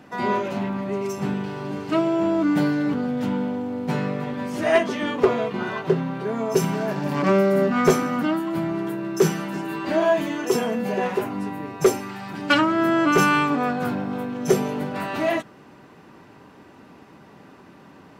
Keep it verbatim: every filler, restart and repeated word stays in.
Said you were my girlfriend. Girl, you turned out to be.